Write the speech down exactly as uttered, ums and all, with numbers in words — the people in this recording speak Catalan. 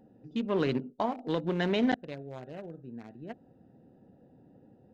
equivalent o l'abonament a preu hora ordinària.